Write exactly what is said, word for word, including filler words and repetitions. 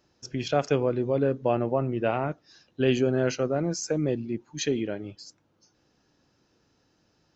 پیشرفت والیبال بانوان می‌دهد لژیونر شدن سه ملی پوش ایرانی است.